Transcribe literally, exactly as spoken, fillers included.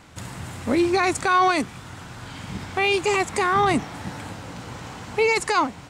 Where are you guys going? Where are you guys going? Where are you guys going?